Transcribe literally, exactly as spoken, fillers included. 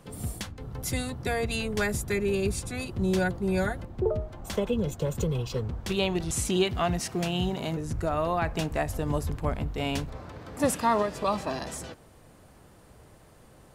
two thirty West thirty-eighth Street, New York, New York. Setting as destination. Being able to see it on the screen and just go, I think that's the most important thing. This car works well for us.